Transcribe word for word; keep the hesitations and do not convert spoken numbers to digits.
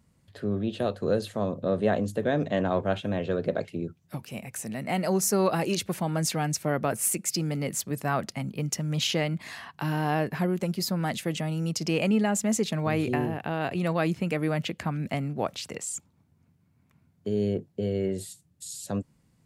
to reach out to us from uh, via Instagram, and our production manager will get back to you. Okay, excellent. And also, uh, each performance runs for about sixty minutes without an intermission. Uh, Haru, thank you so much for joining me today. Any last message on why you. Uh, uh, you know why you think everyone should come and watch this? It is something